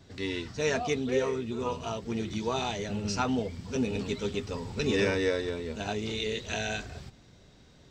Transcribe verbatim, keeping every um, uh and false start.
Okay. Saya yakin beliau juga uh, punya jiwa yang hmm. sama kan dengan kita-kita. Kan ya, ya, ya, ya. Dari uh,